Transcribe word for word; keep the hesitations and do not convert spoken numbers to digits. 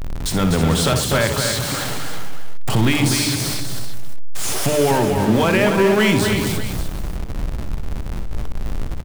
None of them were suspects. Police, for whatever reason,